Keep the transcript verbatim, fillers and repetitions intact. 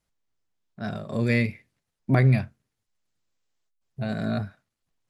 Ờ, ok. Banh à? Ờ,